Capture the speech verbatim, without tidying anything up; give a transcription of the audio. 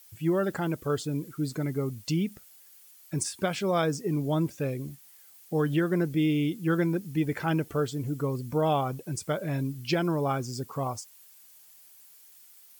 If you are the kind of person who's going to go deep and specialize in one thing, or you're going to be you're going to be the kind of person who goes broad and spe- and generalizes across